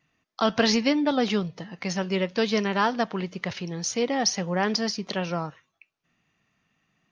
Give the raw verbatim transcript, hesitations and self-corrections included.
El president de la Junta, que és el director general de política financera, assegurances i tresor.